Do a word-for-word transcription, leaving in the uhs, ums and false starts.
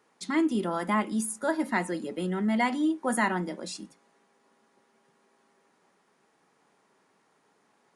چندی را در ایستگاه فضایی بین‌المللی گذرانده باشید.